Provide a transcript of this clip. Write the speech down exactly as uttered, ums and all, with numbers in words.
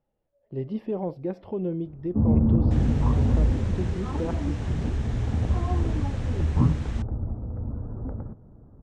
Les différences gastronomiques dépendent aussi des pratiques techniques et artistiques.